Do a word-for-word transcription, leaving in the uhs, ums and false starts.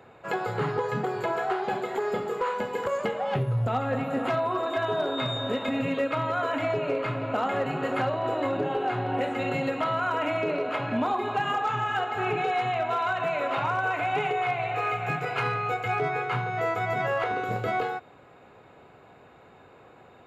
तारीख चौदह एप्रिल माहे, तारीख चौदह एप्रिल माहे, महुदाबाद गे वारे वाहे।